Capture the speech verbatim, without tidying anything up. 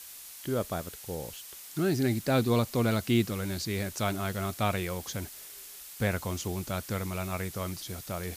työpäivät koostuu? No ensinnäkin täytyy olla todella kiitollinen siihen, että sain aikanaan tarjouksen Perkon suuntaan. Törmälän Ari, toimitusjohtaja, oli